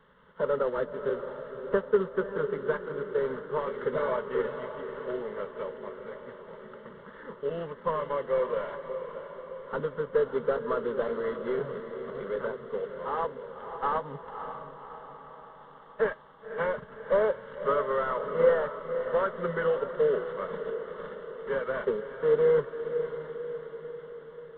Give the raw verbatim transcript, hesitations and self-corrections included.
I don't know why she says Keston's sister's exactly the same as Clark. No idea. She keeps calling herself my second one. All the time I go there. one hundred percent your godmother's angry at you. You read that? Um, um. Eh, eh, eh. Further out. Yeah. Right in the middle of the porch, man. Yeah, there.